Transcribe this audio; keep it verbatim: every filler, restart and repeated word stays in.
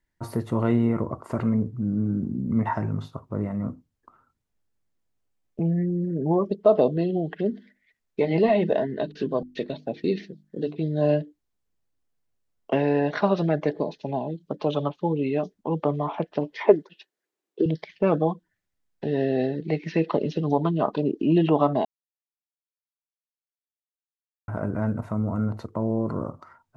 ستغير أكثر من من حال المستقبل يعني. مم، هو بالطبع من الممكن، يعني لا عيب أن أكتب بشكل خفيف، ولكن آه، خرج من الذكاء الاصطناعي والترجمة الفورية، ربما حتى التحدث دون الكتابة. آه، لكن سيبقى الإنسان هو من يعطي للغة معنى. الآن أفهم أن التطور